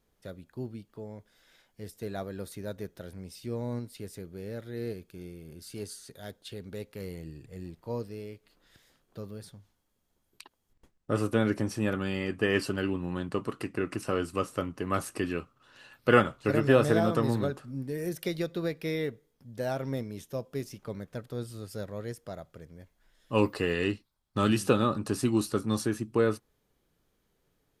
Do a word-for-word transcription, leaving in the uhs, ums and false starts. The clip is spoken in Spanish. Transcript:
sea bicúbico, este, la velocidad de transmisión, si es E B R, que si es H M B, que el, el codec, todo eso. Vas a tener que enseñarme de eso en algún momento porque creo que sabes bastante más que yo. Pero bueno, yo creo Pero que me, va a me he ser en dado otro mis momento. golpes. Es que yo tuve que darme mis topes y cometer todos esos errores para aprender. Ok. No, listo, ¿no? Entonces si gustas, no sé si puedas